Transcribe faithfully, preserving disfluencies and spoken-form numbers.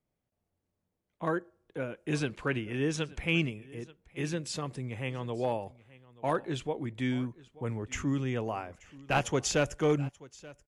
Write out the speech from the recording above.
Art uh, isn't pretty. It isn't painting. It isn't something you hang on the wall. Art is what we do when we're truly alive. That's what Seth Godin